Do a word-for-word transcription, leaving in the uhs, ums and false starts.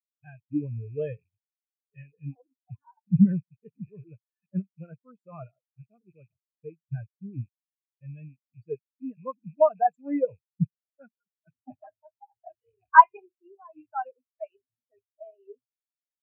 pat you on your leg. And, and, and when I first saw it, I thought it was like a fake tattoo. And then he said, Ian, look at the blood, that's real. I can see why you thought it was fake, because A,